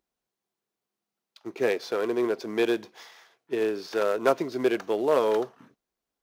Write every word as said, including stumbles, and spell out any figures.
Okay, so anything that's emitted is, uh, nothing's emitted below